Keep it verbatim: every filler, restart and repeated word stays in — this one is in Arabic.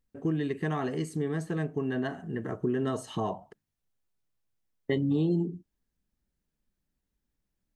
كل اللي كانوا على اسمي مثلا كنا ن- نبقى كلنا اصحاب تانيين.